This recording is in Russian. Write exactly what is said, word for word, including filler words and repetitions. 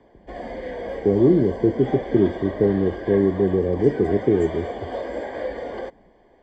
Вполне я хочу встретить выполнять свою долю работы в этой области.